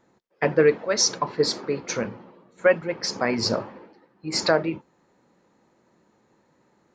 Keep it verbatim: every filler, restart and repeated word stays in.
At the request of his patron, Frederick Speiser, he studied